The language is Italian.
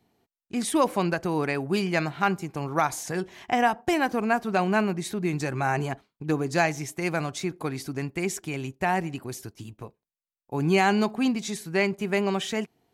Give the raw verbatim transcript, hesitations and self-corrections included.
Il suo fondatore, William Huntington Russell, era appena tornato da un anno di studio in Germania, dove già esistevano circoli studenteschi elitari di questo tipo. Ogni anno quindici studenti vengono scelti